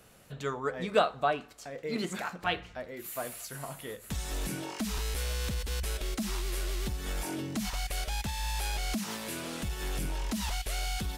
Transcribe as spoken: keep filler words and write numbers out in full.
Dire I, you got viped. I ate, you just got viped. I ate Viped's rocket.